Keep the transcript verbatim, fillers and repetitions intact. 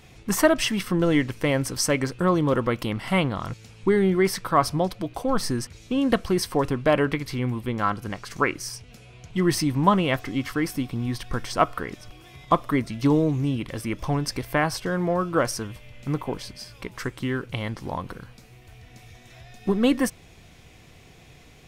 The setup should be familiar to fans of Sega's early motorbike game Hang-On, where you race across multiple courses, needing to place fourth or better to continue moving on to the next race. You receive money after each race that you can use to purchase upgrades. Upgrades you'll need as the opponents get faster and more aggressive, and the courses get trickier and longer. What made this